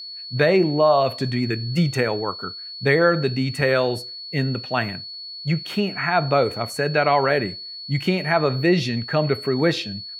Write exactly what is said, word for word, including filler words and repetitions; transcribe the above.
They love to be the detail worker. They're the details in the plan. You can't have both. I've said that already. You can't have a vision come to fruition